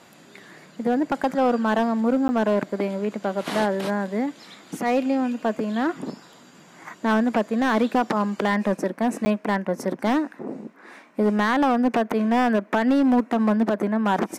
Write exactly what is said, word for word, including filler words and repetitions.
இது வந்து பக்கத்தில் ஒரு மரம், முருங்கை மரம் இருக்குது எங்கள் வீட்டு பக்கத்தில், அதுதான் அது. சைட்லேயும் வந்து பார்த்திங்கன்னா நான் வந்து பார்த்திங்கன்னா அரிக்கா பாம் பிளான்ட் வச்சுருக்கேன், ஸ்னேக் பிளான்ட் வச்சுருக்கேன். இது மேலே வந்து பார்த்திங்கன்னா அந்த பனி மூட்டம் வந்து பார்த்திங்கன்னா மறைச்சி